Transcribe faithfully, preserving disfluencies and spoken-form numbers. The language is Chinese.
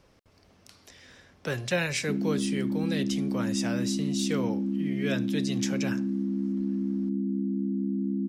本站是过去宫内厅管辖的新宿御苑最近车站。